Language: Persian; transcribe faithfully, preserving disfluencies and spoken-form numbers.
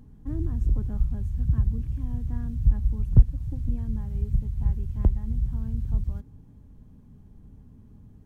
منم از خدا خواسته قبول کردم و فرصت خوبی هم برای سپری کردن تایم تا با